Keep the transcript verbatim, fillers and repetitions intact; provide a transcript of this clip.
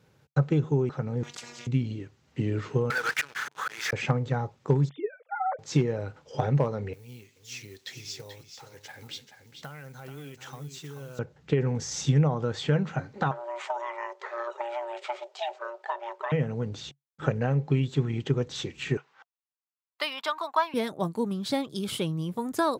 它背后可能有利益，比如说那个政府和一些商家勾结，借环保的名义去推销它的产品。当然，它由于长期的这种洗脑的宣传，大部分受害者他会认为这是地方个别官员的问题，很难归咎于这个体制。对于中共官员罔顾民生以水泥封奏，